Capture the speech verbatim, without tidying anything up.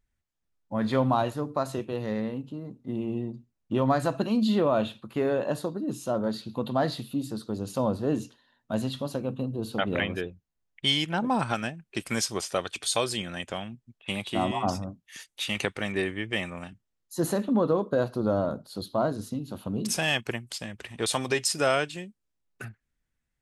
Onde eu mais eu passei perrengue e, e eu mais aprendi, eu acho, porque é sobre isso, sabe? Eu acho que quanto mais difíceis as coisas são, às vezes, mais a gente consegue aprender sobre elas. Aprender. E na marra, né? Porque que nem se você estava tipo sozinho, né? Então tinha Na que marra. tinha que aprender vivendo, né? Você sempre morou perto da, dos seus pais, assim, sua família? Sempre, sempre. Eu só mudei de cidade